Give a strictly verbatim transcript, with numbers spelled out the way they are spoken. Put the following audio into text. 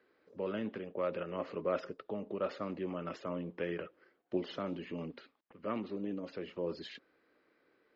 Bola entra em quadra no Afrobasket com o coração de uma nação inteira, pulsando junto. Vamos unir nossas vozes.